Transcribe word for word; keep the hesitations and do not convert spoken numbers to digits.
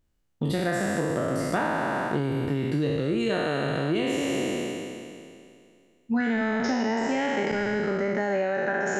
Muchas gracias por participar. Eh, tu despedida, ¿bien? Bueno, muchas gracias. Estoy muy contenta de haber participado.